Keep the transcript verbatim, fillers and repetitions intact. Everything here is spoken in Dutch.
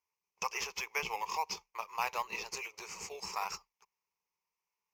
Dat is natuurlijk best wel een gat. Maar, maar dan is natuurlijk de vervolgvraag,